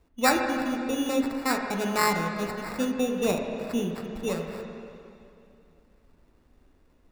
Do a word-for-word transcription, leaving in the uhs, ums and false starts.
Right is the inmost heart of a matter as the simple wit seems to pierce.